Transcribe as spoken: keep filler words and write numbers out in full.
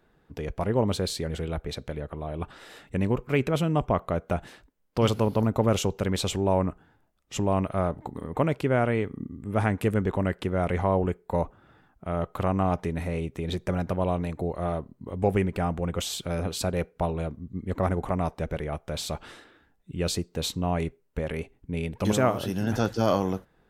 pari-kolme sessioon, niin se oli läpi se peli aika lailla. Ja niin kuin riittävän sellainen napakka, että toisaalta on tuollainen cover-shooteri, missä sulla on, sulla on äh, konekivääri, vähän kevyempi konekivääri, haulikko, äh, granaatin heitiin, sitten tämmöinen tavallaan niin kuin, äh, bovi, mikä ampuu niin kuin, äh, sädepalloja, joka on vähän niin kuin granaattia periaatteessa, ja sitten sniperi. Niin, tommosia... Joo, siinä ne taitaa olla